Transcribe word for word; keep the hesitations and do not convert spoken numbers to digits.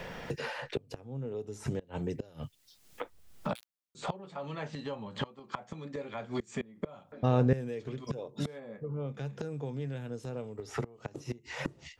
좀 자문을 얻었으면 합니다. 서로 자문하시죠. 뭐 저도 같은 문제를 가지고 있으니까. 아, 네네, 그렇죠. 네. 그러면 같은 고민을 하는 사람으로 서로 같이